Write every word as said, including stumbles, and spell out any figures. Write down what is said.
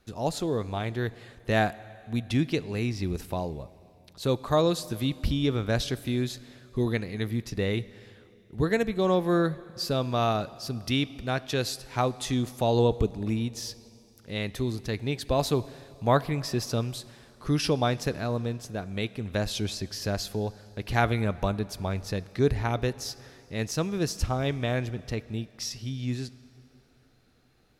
There's also a reminder that we do get lazy with follow-up. So Carlos, the V P of InvestorFuse, who we're going to interview today, we're going to be going over some uh, some deep, not just how to follow up with leads and tools and techniques, but also marketing systems, crucial mindset elements that make investors successful, like having an abundance mindset, good habits, and some of his time management techniques he uses